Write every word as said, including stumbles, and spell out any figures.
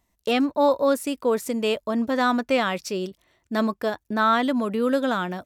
M O O C കോഴ്സിന്റെ ഒൻപതാമത്തെ ആഴ്ചയിൽ നമുക്ക് നാല് മൊഡ്യൂളുകളാണ്